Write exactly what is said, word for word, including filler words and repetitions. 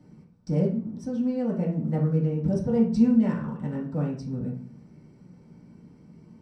did social media, like I never made any posts, but I do now, and I'm going to moving